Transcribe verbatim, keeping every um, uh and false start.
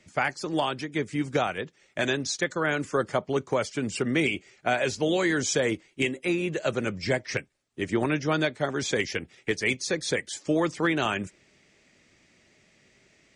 facts and logic if you've got it, and then stick around for a couple of questions from me, uh, as the lawyers say, in aid of an objection. If you want to join that conversation, it's eight six six, four three nine